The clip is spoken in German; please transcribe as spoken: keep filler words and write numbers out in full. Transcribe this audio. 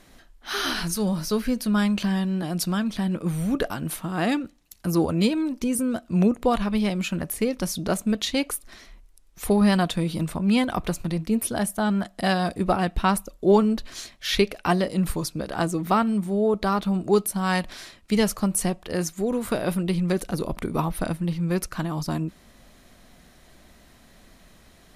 So, so viel zu meinem kleinen, äh, zu meinem kleinen Wutanfall. So, neben diesem Moodboard habe ich ja eben schon erzählt, dass du das mitschickst. Vorher natürlich informieren, ob das mit den Dienstleistern äh, überall passt und schick alle Infos mit. Also wann, wo, Datum, Uhrzeit, wie das Konzept ist, wo du veröffentlichen willst, also ob du überhaupt veröffentlichen willst, kann ja auch sein,